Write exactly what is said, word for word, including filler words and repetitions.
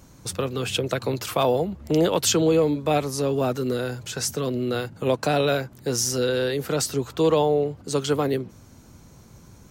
sprawnością taką trwałą, otrzymują bardzo ładne, przestronne lokale z infrastrukturą, z ogrzewaniem